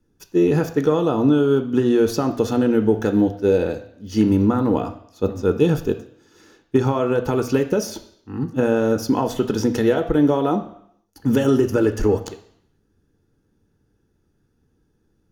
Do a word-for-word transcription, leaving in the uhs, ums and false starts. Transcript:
Det är häftig gala och nu blir ju Santos, han är nu bokad mot eh, Jimmy Manuwa. Så att, eh, det är häftigt. Vi har eh, Thales Leites mm. eh, som avslutade sin karriär på den galan. Väldigt, väldigt tråkig.